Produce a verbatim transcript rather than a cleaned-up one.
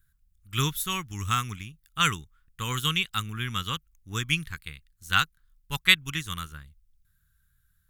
গ্লোভছৰ বুঢ়া আঙুলি আৰু তৰ্জনী আঙুলিৰ মাজত ৱেবিং থাকে, যাক পকেট বুলি জনা যায়।